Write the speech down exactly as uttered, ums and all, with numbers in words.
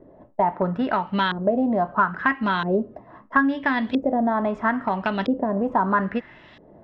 แต่ผลที่ออกมาไม่ได้เหนือความคาดหมายทั้งนี้การพิจารณาในชั้นของกรรมาธิการวิสามัญพิ